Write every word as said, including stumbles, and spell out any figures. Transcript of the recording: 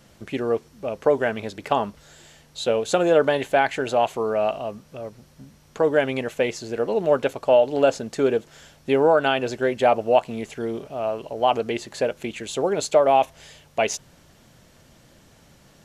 computer uh, programming has become. So some of the other manufacturers offer uh, uh, uh, programming interfaces that are a little more difficult, a little less intuitive. The Aurora nine does a great job of walking you through uh, a lot of the basic setup features. So we're going to start off by